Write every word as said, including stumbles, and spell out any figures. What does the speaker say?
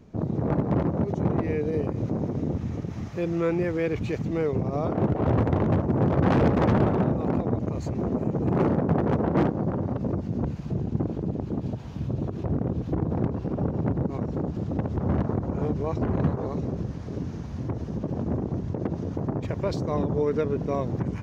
Bu cür yeri erməniyə verib getmək olar. Ata ortasında. Bax, bax. Kəpəs dağı boyda bir dağdır.